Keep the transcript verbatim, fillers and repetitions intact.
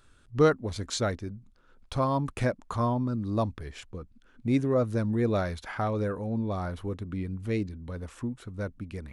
Bert was excited. Tom kept calm and lumpish, but neither of them realized how their own lives were to be invaded by the fruits of that beginning.